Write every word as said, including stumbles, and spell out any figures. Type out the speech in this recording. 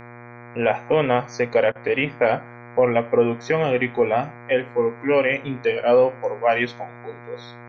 La zona se caracteriza por la producción agrícola, el folclore integrado por varios conjuntos.